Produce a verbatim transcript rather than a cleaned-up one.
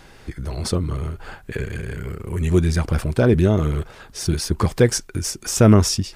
En somme, euh, euh, au niveau des aires préfrontales, eh bien, euh, ce, ce cortex s'amincit.